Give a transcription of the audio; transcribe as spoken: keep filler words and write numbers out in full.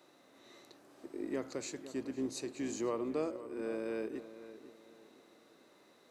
Yaklaşık yedi bin sekiz yüz civarında e,